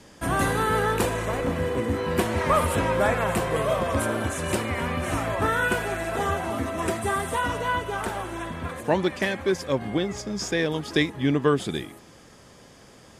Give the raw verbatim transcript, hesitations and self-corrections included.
From the campus of Winston-Salem State University,